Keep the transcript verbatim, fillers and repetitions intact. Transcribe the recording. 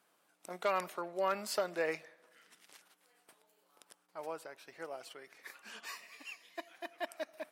I'm gone for one Sunday. I was actually here last week.